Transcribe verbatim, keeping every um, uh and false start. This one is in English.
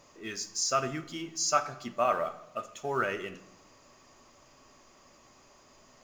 is Sadayuki Sakakibara of Toray in